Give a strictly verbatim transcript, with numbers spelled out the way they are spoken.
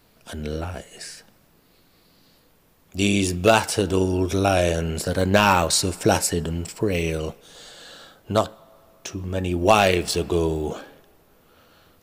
and lies. These battered old lions that are now so flaccid and frail, not too many wives ago,